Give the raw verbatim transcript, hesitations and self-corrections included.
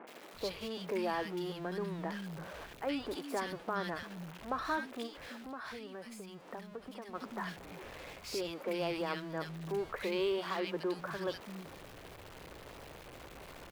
ꯆꯍꯤ ꯀꯌꯥꯒꯤ ꯃꯅꯨꯡꯗ ꯑꯩꯒꯤ ꯏꯆꯥꯅꯨꯄꯥꯅ ꯃꯍꯥꯛꯀꯤ ꯃꯍꯩ-ꯃꯁꯤꯡ ꯇꯝꯕꯒꯤꯗꯃꯛꯇ ꯁꯦꯟ ꯀꯌꯥ ꯌꯥꯝꯅ ꯄꯨꯈ꯭ꯔꯦ ꯍꯥꯏꯕꯗꯨ ꯈꯪꯂꯛ